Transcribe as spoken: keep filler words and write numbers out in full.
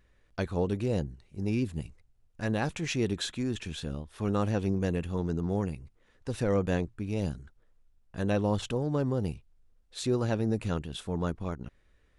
I called again in the evening, and after she had excused herself for not having been at home in the morning, the faro bank began, and I lost all my money, still having the Countess for my partner.